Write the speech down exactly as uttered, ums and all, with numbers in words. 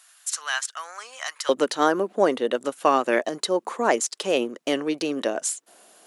to last only until the time appointed of the Father, until Christ came and redeemed us.